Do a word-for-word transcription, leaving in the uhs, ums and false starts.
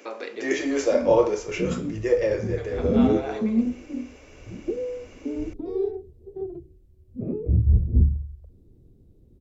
Do you use like all the social media apps that there were? Uh, I mean,